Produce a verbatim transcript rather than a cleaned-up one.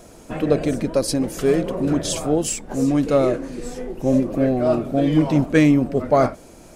Tudo aquilo que está sendo feito com muito esforço, com, muita, com, com, com muito empenho por parte